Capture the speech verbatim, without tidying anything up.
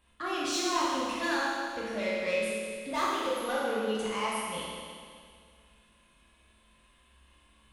I am sure I can come, declared Grace, and I think it's lovely of you to ask me.